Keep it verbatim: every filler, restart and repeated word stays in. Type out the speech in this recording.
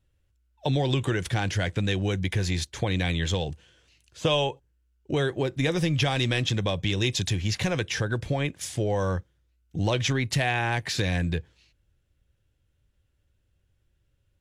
a more lucrative contract than they would because he's twenty-nine years old. So where what the other thing Johnny mentioned about Bjelica too, he's kind of a trigger point for luxury tax and